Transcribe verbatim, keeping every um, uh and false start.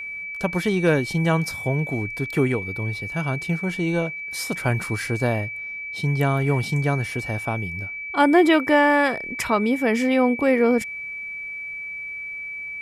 它不是一个新疆从古就就有的东西，它好像听说是一个四川厨师在新疆用新疆的食材发明的啊，那就跟炒米粉是用贵州的